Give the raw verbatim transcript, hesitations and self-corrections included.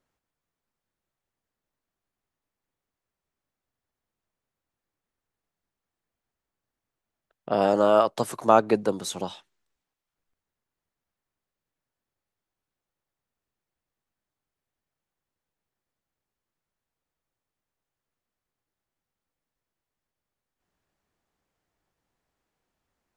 انا اتفق معاك جدا بصراحة.